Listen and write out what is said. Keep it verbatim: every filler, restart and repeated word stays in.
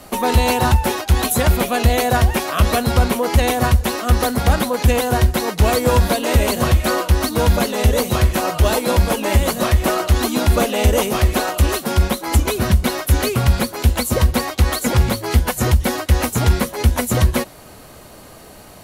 Valera, Zef Valera, Amban Ban Motera, Amban Ban Motera, Boyo Valera, Mo Valere, Boyo Valera, you Valere.